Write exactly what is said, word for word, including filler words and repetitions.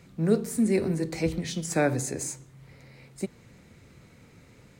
Nutzen Sie unsere technischen Services.